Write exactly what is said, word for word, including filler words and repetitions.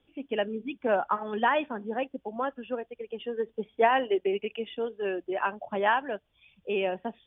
c'est que la musique euh, en live, en direct, pour moi, a toujours été quelque chose de spécial, de, de quelque chose d'incroyable. Et euh, ça,